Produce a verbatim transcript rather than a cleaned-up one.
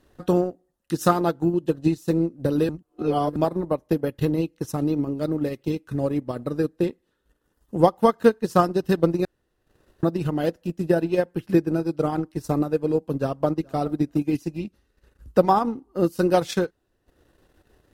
ਤੋਂ ਕਿਸਾਨ ਆਗੂ ਜਗਜੀਤ ਸਿੰਘ ਡੱਲੇ ਮਰਨ ਵਰਤੇ ਬੈਠੇ ਨੇ ਕਿਸਾਨੀ ਮੰਗਾਂ ਨੂੰ ਲੈ ਕੇ ਖਨੌਰੀ ਬਾਰਡਰ ਦੇ ਉੱਤੇ ਵੱਖ-ਵੱਖ ਕਿਸਾਨ ਜਥੇਬੰਦੀਆਂ ਉਹਨਾਂ ਦੀ ਹਮਾਇਤ ਕੀਤੀ ਜਾ ਰਹੀ ਹੈ। ਪਿਛਲੇ ਦਿਨਾਂ ਦੇ ਦੌਰਾਨ ਕਿਸਾਨਾਂ ਦੇ ਵੱਲੋਂ ਪੰਜਾਬ ਬੰਦ ਦੀ ਕਾਲ ਵੀ ਦਿੱਤੀ ਗਈ ਸੀਗੀ। ਤਮਾਮ ਸੰਘਰਸ਼